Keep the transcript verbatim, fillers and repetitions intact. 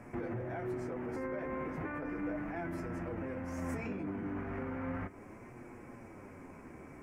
The, the absence of respect is because of the absence of them seeing you